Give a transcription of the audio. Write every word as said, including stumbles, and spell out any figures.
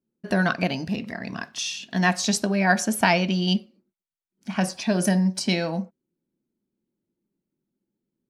they're not getting paid very much. And that's just the way our society has chosen to